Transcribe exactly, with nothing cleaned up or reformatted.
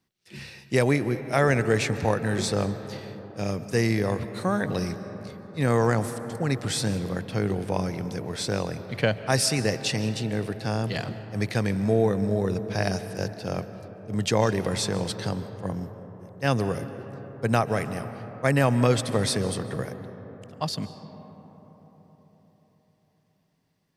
Yeah, we, we our integration partners, um, uh, they are currently, you know, around twenty percent of our total volume that we're selling. Okay. I see that changing over time. Yeah. And becoming more and more the path that uh, the majority of our sales come from down the road, but not right now. Right now, most of our sales are direct. Awesome.